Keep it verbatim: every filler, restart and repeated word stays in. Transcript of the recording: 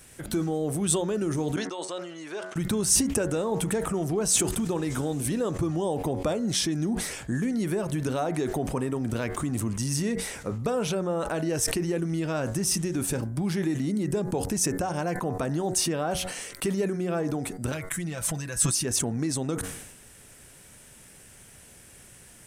Exactement, on vous emmène aujourd'hui dans un univers plutôt citadin, en tout cas que l'on voit surtout dans les grandes villes, un peu moins en campagne. Chez nous, l'univers du drag, comprenez donc drag queen, vous le disiez. Benjamin, alias Kelly Alumira, a décidé de faire bouger les lignes et d'importer cet art à la campagne anti-R H. Kelly Alumira est donc drag queen et a fondé l'association Maison Nocturne.